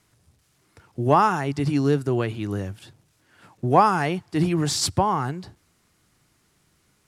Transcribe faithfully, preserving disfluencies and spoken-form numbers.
Why did he live the way he lived? Why did he respond